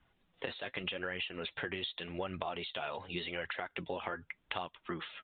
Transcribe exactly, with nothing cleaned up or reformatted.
The second generation was produced in one body style, using a retractable hardtop roof.